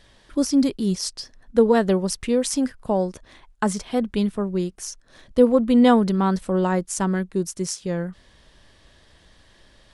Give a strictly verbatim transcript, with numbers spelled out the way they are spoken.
It was in the east. The weather was piercing cold, as it had been for weeks. There would be no demand for light summer goods this year.